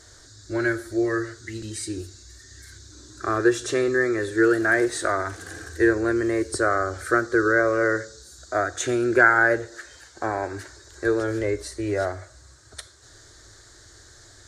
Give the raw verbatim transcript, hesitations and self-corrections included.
one oh four B D C. Uh, this chainring is really nice. Uh, it eliminates uh, front derailleur, uh, chain guide. Um, it eliminates the uh,